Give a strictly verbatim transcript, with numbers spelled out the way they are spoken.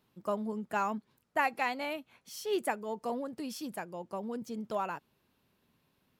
公分高，大概呢四十五公分对四十五公分，真大啦。